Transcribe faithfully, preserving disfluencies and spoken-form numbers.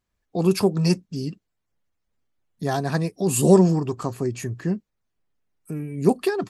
O da çok net değil. Yani hani o zor vurdu kafayı çünkü. Ee, yok yani